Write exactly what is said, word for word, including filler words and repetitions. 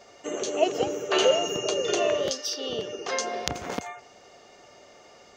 É difícil, gente.